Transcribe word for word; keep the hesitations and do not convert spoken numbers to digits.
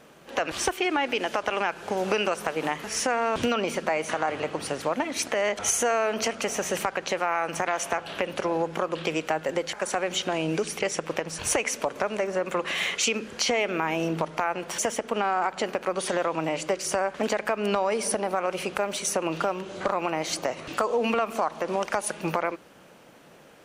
Să fie mai bine, toată lumea cu gândul ăsta vine. Să nu ni se taie salariile cum se zvonește, să încerce să se facă ceva în țara asta pentru productivitate. Deci că să avem și noi industrie, să putem să exportăm, de exemplu, și ce mai important, să se pună accent pe produsele românești. Deci să încercăm noi să ne valorificăm și să mâncăm românește. Că umblăm foarte mult ca să cumpărăm.